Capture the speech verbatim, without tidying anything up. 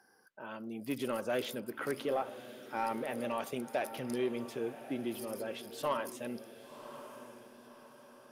um, the indigenisation of the curricula, um, and then I think that can move into the indigenisation of science. And